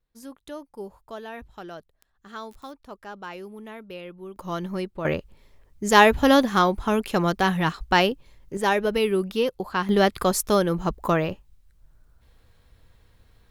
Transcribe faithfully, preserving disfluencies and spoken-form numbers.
যুক্ত কোষকলাৰ ফলত হাঁওফাঁওত থকা বায়ুমোনাৰ বেৰবোৰ ঘন হৈ পৰে, যাৰ ফলত হাঁওফাঁওৰ ক্ষমতা হ্ৰাস পায়, যাৰ বাবে ৰোগীয়ে উশাহ লোৱাত কষ্ট অনুভৱ কৰে।